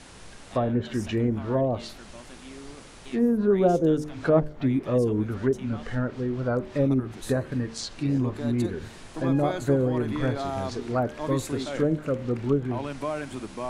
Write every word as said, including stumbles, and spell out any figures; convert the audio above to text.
by Mister James Ross. It is a rather gusty ode, written apparently without any definite scheme of meter, and not very impressive as it lacked both the strength of the blizzard